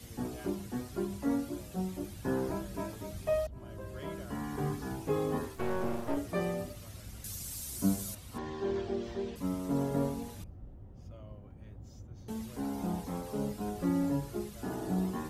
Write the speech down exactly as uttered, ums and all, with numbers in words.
So it's this is where